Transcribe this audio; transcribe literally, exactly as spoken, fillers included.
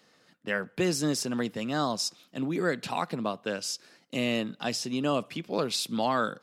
their business and everything else. And we were talking about this, and I said, you know, if people are smart